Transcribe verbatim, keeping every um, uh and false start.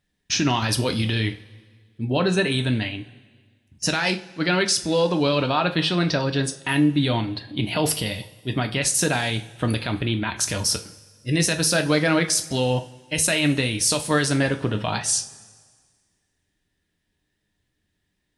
Revolutionize what you do. And what does it even mean? Today, we're going to explore the world of artificial intelligence and beyond in healthcare with my guest today from the company Max Kelsen. In this episode, we're going to explore S A M D, software as a medical device,